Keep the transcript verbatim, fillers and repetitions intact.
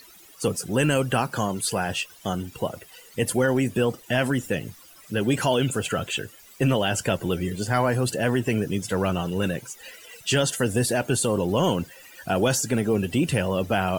So it's linode.com slash unplug. It's where we've built everything that we call infrastructure in the last couple of years. It's how I host everything that needs to run on Linux. Just for this episode alone, uh, Wes is going to go into detail about